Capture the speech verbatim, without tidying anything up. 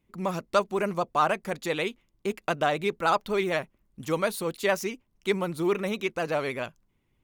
ਇੱਕ ਮਹੱਤਵਪੂਰਨ ਵਪਾਰਕ ਖ਼ਰਚੇ ਲਈ ਇੱਕ ਅਦਾਇਗੀ ਪ੍ਰਾਪਤ ਹੋਈ ਹੈ ਜੋ ਮੈਂ ਸੋਚਿਆ ਸੀ ਕਿ ਮਨਜ਼ੂਰ ਨਹੀਂ ਕੀਤਾ ਜਾਵੇਗਾ।